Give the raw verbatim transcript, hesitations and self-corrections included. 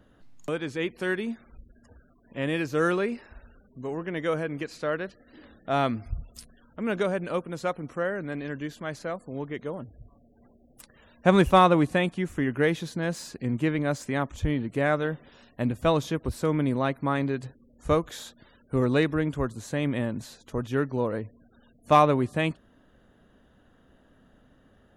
Well, it is eight thirty, and it is early, but we're going to go ahead and get started. Um, I'm going to go ahead and open us up in prayer and then introduce myself, and we'll get going. Heavenly Father, we thank you for your graciousness in giving us the opportunity to gather and to fellowship with so many like-minded folks who are laboring towards the same ends, towards your glory. Father, we thank you